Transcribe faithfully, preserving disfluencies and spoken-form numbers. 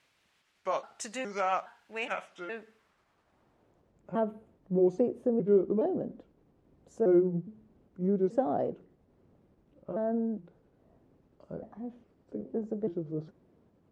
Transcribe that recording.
But to do that, we have to have more seats than we do at the moment. So you decide. And I think there's a bit of this